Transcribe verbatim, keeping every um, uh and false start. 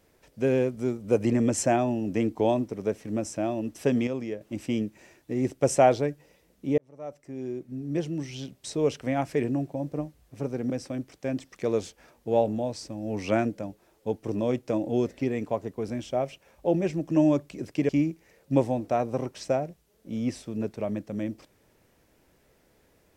de, de, da dinamação, de encontro, de afirmação, de família, enfim, e de passagem. E é verdade que mesmo as pessoas que vêm à feira e não compram, verdadeiramente são importantes, porque elas ou almoçam, ou jantam, ou pernoitam, ou adquirem qualquer coisa em Chaves, ou mesmo que não adquirem aqui, uma vontade de regressar, e isso naturalmente também é importante.